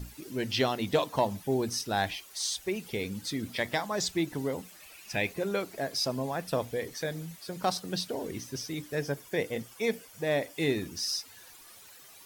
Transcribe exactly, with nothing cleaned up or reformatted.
rajani.com forward slash speaking to check out my speaker reel, take a look at some of my topics and some customer stories to see if there's a fit. And if there is,